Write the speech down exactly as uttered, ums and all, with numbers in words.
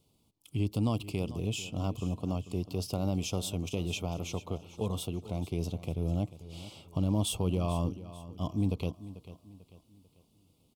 Ugye itt a nagy kérdés, a háborúnak a nagy tétje, az talán nem is az, hogy most egyes városok orosz vagy ukrán kézre kerülnek, hanem az, hogy a, a mind a kett,